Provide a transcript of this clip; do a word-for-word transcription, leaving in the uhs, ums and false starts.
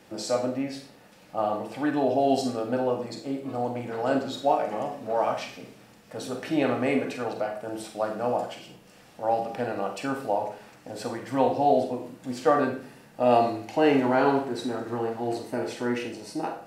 in the seventies. Um, three little holes in the middle of these eight millimeter lenses. Why? Well, more oxygen. Because the P M M A materials back then supplied no oxygen. We're all dependent on tear flow. And so we drilled holes, but we started um, playing around with this now, drilling holes and fenestrations. It's not